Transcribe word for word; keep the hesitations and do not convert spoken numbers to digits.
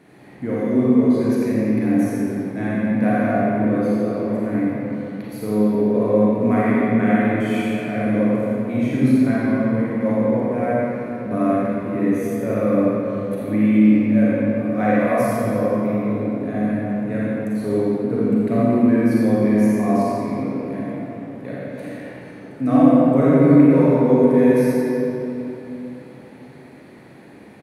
your whole process can be cancelled, and that happened to us a lot of time. So uh, my marriage had a lot of issues. I'm not going to talk about that, but yes, uh, we uh, I asked a lot of people, and yeah, so the thumb rule is always ask people. And yeah, now what I'm going to talk about is